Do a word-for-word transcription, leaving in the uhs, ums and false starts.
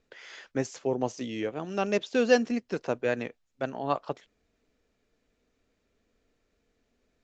Messi forması giyiyor falan. Bunların hepsi özentiliktir tabii. Yani ben ona katılıyorum.